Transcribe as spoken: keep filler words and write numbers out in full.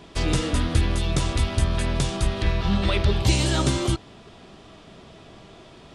Mày buồn kia